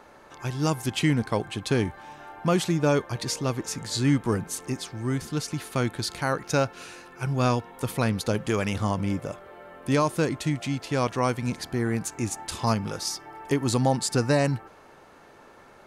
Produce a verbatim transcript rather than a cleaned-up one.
I love the tuna culture too. Mostly though, I just love its exuberance, its ruthlessly focused character, and well, the flames don't do any harm either. The R thirty-two G T R driving experience is timeless. It was a monster then,